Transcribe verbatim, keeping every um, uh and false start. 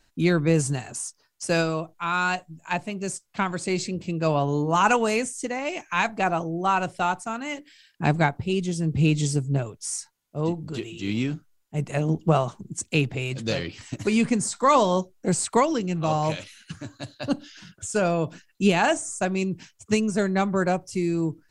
your business. So I, I think this conversation can go a lot of ways today. I've got a lot of thoughts on it. I've got pages and pages of notes. Oh, goody. Do, do you? I, I, well, it's a page, there but, you. but you can scroll. There's scrolling involved. Okay. So yes, I mean, things are numbered up to